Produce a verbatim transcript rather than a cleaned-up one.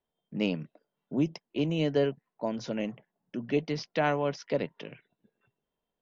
Name with any other consonant to get a Star Wars character.